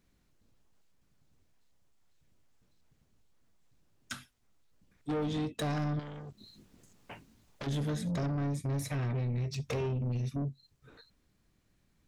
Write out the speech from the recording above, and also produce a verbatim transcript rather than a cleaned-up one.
E hoje tá. Hoje você tá mais nessa área, né? De T I mesmo.